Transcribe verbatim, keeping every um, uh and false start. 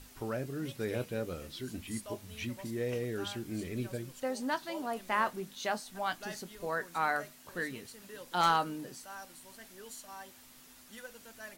parameters? They have to have a certain G P A or a certain anything? There's nothing like that. We just want to support our queer youth. Um,